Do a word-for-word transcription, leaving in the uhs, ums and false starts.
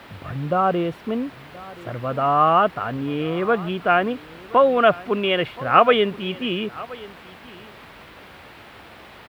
भण्डारेऽस्मिन् सर्वदा तान्येव गीतानि पौनः पुण्येन श्रावयन्ति इति